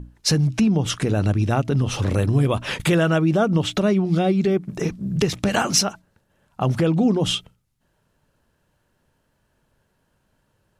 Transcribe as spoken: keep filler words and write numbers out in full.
Sentimos que la Navidad nos renueva, que la Navidad nos trae un aire de, de esperanza, aunque algunos